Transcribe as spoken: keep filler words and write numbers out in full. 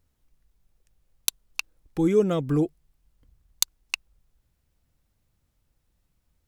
Poyo na blok.